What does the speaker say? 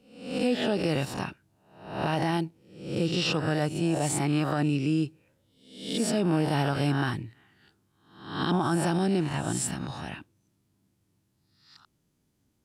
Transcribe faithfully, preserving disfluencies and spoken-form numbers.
یک را گرفتم. بعداً یکی شکلاتی و ثانی وانیلی، چیزهای مورد علاقه من. اما آن زمان نمیتوانستم بخورم.